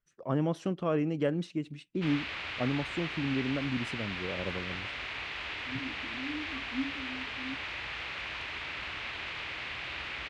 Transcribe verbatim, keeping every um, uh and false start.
Animasyon tarihine gelmiş geçmiş en iyi animasyon filmlerinden birisi bence ya Arabalar.